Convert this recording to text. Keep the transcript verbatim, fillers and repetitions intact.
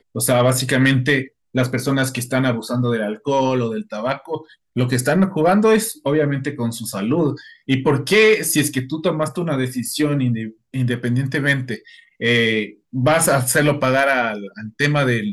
O sea, básicamente las personas que están abusando del alcohol o del tabaco, lo que están jugando es obviamente con su salud. ¿Y por qué si es que tú tomaste una decisión inde- independientemente, eh, vas a hacerlo pagar al, al tema del,